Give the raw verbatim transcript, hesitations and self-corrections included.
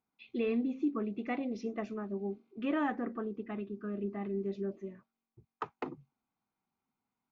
Lehenbizi politikaren ezintasuna dugu, gero dator politikarekiko herritarren deslotzea.